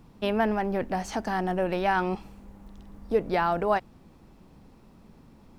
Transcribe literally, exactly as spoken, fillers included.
นี้มันวันหยุดราชการนะหรือยังหยุดยาวด้วย